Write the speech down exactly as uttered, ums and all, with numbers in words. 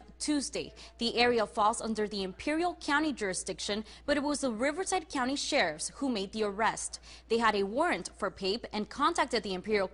Tuesday. The area falls under the Imperial County jurisdiction, but it was the Riverside County Sheriffs who made the arrest. They had a warrant for Pape and contacted the Imperial